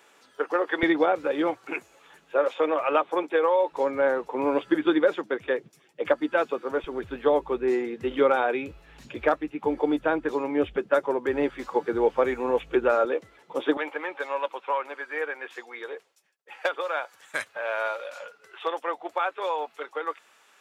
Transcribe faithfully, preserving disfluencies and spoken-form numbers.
Per quello che mi riguarda, io sono, la affronterò con, con uno spirito diverso, perché è capitato attraverso questo gioco dei, degli orari che capiti concomitante con un mio spettacolo benefico che devo fare in un ospedale, conseguentemente non la potrò né vedere né seguire, e allora eh, sono preoccupato per quello che